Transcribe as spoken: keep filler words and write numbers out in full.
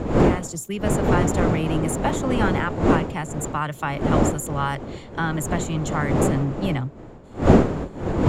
Just leave us a five-star rating, especially on Apple Podcasts and Spotify. It helps us a lot, um, especially in charts and, you know,